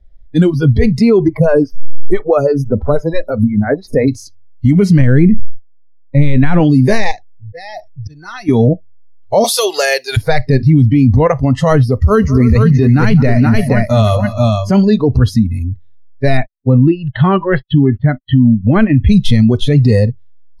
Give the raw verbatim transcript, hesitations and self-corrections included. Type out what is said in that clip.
And it was a big deal because it was the president of the United States. He was married. And not only that, that denial also led to the fact that he was being brought up on charges of perjury, that he denied that, denied that uh, uh, some legal proceeding that would lead Congress to attempt to, one, impeach him, which they did,